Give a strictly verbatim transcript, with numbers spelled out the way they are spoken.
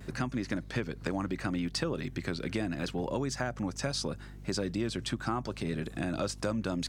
The company's going to pivot. They want to become a utility because, again, as will always happen with Tesla, his ideas are too complicated, and us dum-dums